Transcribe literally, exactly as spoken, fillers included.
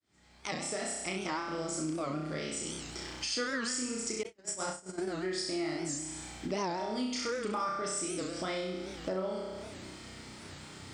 excess anti-capitalism form of crazy. Sure seems to get this lesson and understands that only true democracy, the plain, that only